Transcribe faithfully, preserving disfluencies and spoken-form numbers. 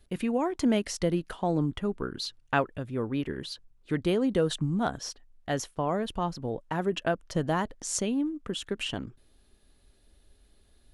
If you are to make steady column topers out of your readers, your daily dose must, as far as possible, average up to that same prescription.